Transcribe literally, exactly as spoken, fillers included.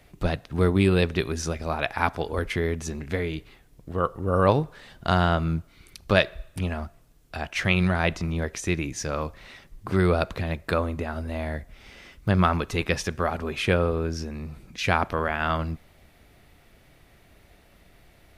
but where we lived, it was like a lot of apple orchards and very r- rural. Um, but, you know, a train ride to New York City. So grew up kind of going down there. My mom would take us to Broadway shows and shop around.